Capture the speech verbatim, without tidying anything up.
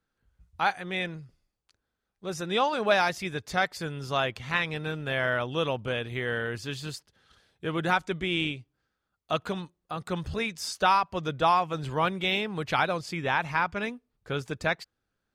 I, I mean, listen, the only way I see the Texans, like, hanging in there a little bit here is it's just it would have to be a, com- a complete stop of the Dolphins' run game, which I don't see that happening because the Texans